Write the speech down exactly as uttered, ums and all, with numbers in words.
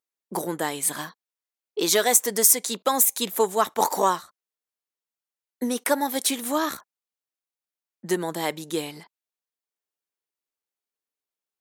gronda Ezra. Et je reste de ceux qui pensent qu'il faut voir pour croire. Mais comment veux-tu le voir ? demanda Abigail.